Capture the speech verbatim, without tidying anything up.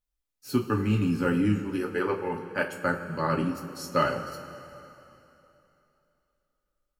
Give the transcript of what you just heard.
Super Minis are usually available in hatchback bodies and styles.